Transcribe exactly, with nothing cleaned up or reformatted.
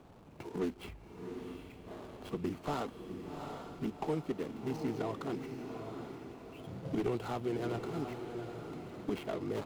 rich. So be firm, be confident. This is our country. We don't have any other country. We shall make